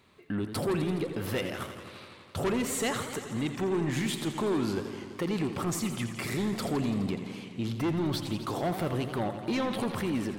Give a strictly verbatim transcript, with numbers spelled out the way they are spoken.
Le trolling vert. Troller certes, mais pour une juste cause. Tel est le principe du green trolling. Il dénonce les grands fabricants et entreprises